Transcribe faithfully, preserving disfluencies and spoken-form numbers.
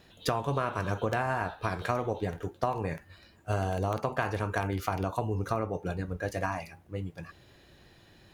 จองเข้ามาผ่าน Agoda ผ่านเข้าระบบอย่างถูกต้องเนี่ยเอ่อแล้วต้องการจะทำการรีฟันแล้วข้อมูลมันเข้าระบบแล้วเนี่ยมันก็จะได้ครับไม่มีปัญหา